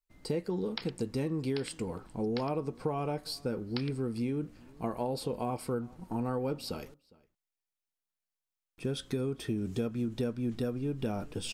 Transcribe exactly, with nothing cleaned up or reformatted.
Take a look at the Den Gear Store. A lot of the products that we've reviewed are also offered on our website. Just go to w w w dot